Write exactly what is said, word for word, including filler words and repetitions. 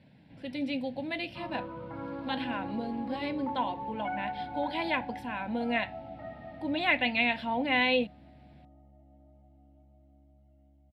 คือจริงๆกูก็ไม่ได้แค่แบบมาถามมึงเพื่อให้มึงตอบกูหรอกนะกูแค่อยากปรึกษามึงอะกูไม่อยากแต่งงานกับเขาไง